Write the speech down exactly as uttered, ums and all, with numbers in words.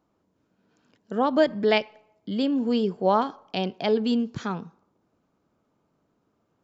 Robert Black Lim Hwee Hua and Alvin Pang